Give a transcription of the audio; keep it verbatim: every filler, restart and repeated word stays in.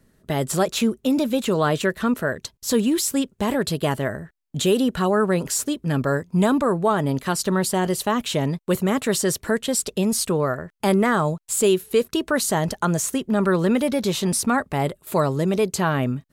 Beds let you individualize your comfort, so you sleep better together. J D Power ranks Sleep Number number one in customer satisfaction with mattresses purchased in-store. And now, save fifty percent on the Sleep Number Limited Edition Smart Bed for a limited time.